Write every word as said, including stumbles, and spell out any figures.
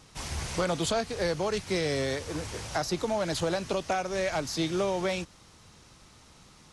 Bueno, tú sabes, eh, Boris, que así como Venezuela entró tarde al siglo veinte,